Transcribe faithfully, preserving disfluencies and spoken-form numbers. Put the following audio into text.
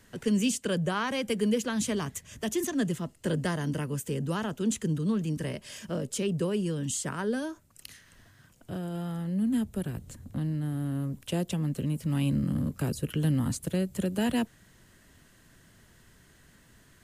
Când zici trădare, te gândești la înșelat. Dar ce înseamnă de fapt trădarea în dragoste? E doar atunci când unul dintre uh, cei doi înșală? Uh, nu neapărat. În uh, ceea ce am întâlnit noi în uh, cazurile noastre, trădarea